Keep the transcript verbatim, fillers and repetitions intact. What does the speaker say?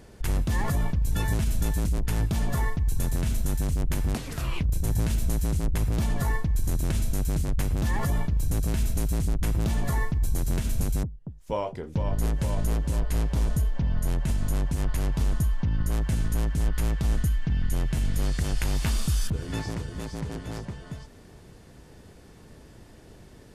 Fucking, fucking, fucking, fucking.